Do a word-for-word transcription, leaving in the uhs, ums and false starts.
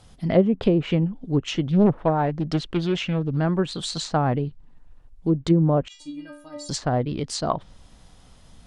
An education which should unify the disposition of the members of society would do much to unify society itself.